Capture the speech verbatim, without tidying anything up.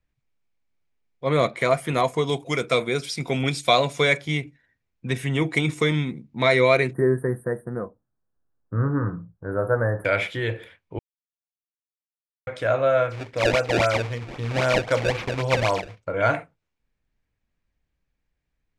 Ô, meu, aquela final foi loucura. Talvez, assim, como muitos falam, foi a que definiu quem foi maior entre eles seis sete, né, meu? Uhum, exatamente. Eu acho que aquela vitória da Argentina acabou sendo o Ronaldo, tá ligado?